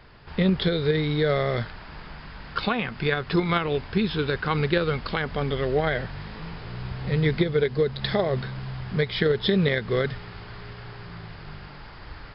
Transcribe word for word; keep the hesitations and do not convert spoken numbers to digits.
into the uh, clamp. You have two metal pieces that come together and clamp under the wire, and you give it a good tug, make sure it's in there good.